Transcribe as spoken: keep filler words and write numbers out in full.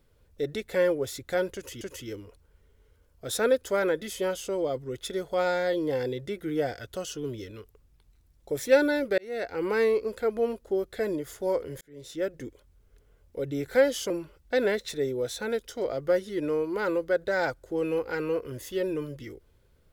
edi kan wɔ sika ntotoyɛ mu. Ɔsane toa n'adesua so wɔ aburokyire hɔ a nya ne degree a ɛtɔ so mmienu. Kofi Annan bɛyɛ aman nkabom kuo kannifoɔ mfirinhyia du. Ɔde kan som ɛna akyerɛ yi wɔsane to aba yi no ma no bɛda kuo no ano mfie nnum bio.